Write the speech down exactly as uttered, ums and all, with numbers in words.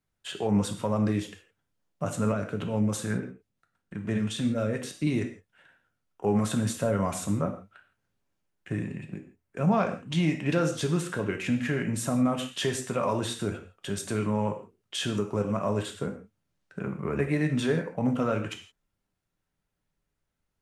olması falan değil. Partner aykırı olması benim için gayet iyi. Olmasını isterim aslında. Ee, Ama bir- biraz cılız kalıyor. Çünkü insanlar Chester'a alıştı. Chester'ın o çığlıklarına alıştı. Ee, Böyle gelince onun kadar güç